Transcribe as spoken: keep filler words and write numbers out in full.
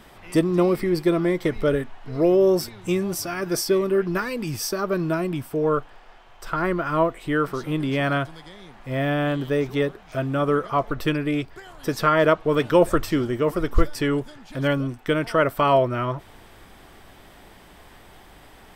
Didn't know if he was going to make it, but it rolls inside the cylinder. ninety-seven ninety-four. Timeout here for Indiana. And they get another opportunity to tie it up. Well, they go for two. They go for the quick two, and they're going to try to foul now.